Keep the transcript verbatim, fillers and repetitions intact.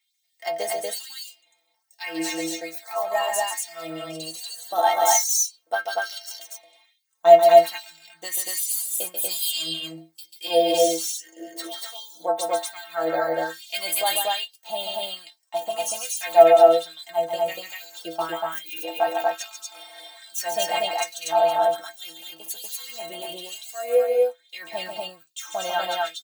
At this, at this I usually scream for all of that. That doesn't really mean but, but, but, but, I'm, I'm, this is insane. It is, works, works harder, harder. And it's like, like paying, I think, I think it's five dollars a month, and I think, I think coupon, you get five dollars. So I think, I think I pay twenty dollars a month. Like, it's like something that they made for you. You're paying, paying twenty dollars.